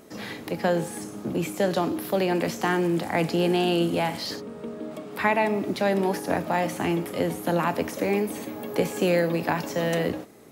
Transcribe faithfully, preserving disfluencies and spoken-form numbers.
because we still don't fully understand our D N A yet. The part I enjoy most about bioscience is the lab experience. This year we got to